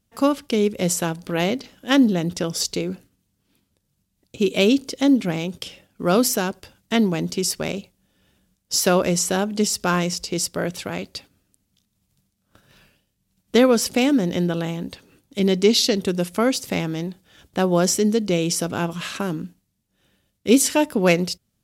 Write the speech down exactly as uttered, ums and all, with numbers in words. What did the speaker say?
Yaakov gave Esav bread and lentil stew. He ate and drank, rose up, and went his way. So Esav despised his birthright. There was famine in the land, in addition to the first famine that was in the days of Abraham. Yitzchak went